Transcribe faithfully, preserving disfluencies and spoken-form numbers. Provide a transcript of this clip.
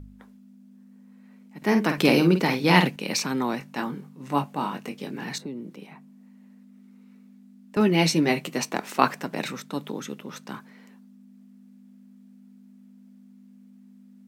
Ja tämän takia ei ole mitään järkeä sanoa, että on vapaa tekemään syntiä. Toinen esimerkki tästä fakta versus totuusjutusta